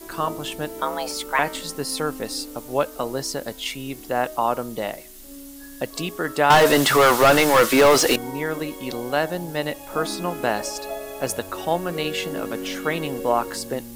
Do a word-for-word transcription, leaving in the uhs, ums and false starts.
accomplishment only scratches the surface of what Alyssa achieved that autumn day. A deeper dive into her running reveals a nearly eleven minute personal best as the culmination of a training block spent